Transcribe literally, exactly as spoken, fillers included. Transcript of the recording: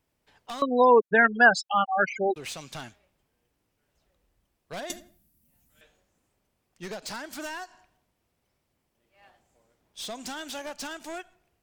unload their mess on our shoulders sometime. Right? You got time for that? Sometimes I got time for it.